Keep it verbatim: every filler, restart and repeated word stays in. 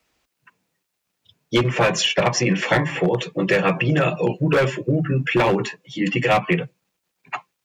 Jedenfalls starb sie in Frankfurt und der Rabbiner Rudolf Ruben Plaut hielt die Grabrede.